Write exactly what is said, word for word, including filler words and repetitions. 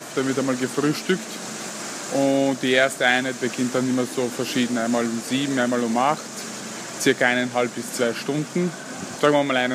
Da wird einmal gefrühstückt und die erste Einheit beginnt dann immer so verschieden, einmal um sieben, einmal um acht, circa eineinhalb bis zwei Stunden. Sagen wir mal